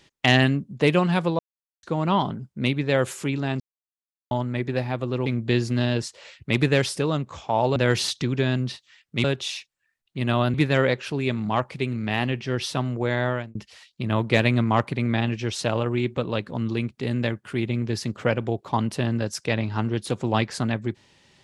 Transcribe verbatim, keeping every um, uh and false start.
and they don't have a lot going on. Maybe they're freelance on, maybe they have a little business, maybe they're still in college, they're a student, maybe, you know, and maybe they're actually a marketing manager somewhere and, you know, getting a marketing manager salary, but like on LinkedIn, they're creating this incredible content that's getting hundreds of likes on every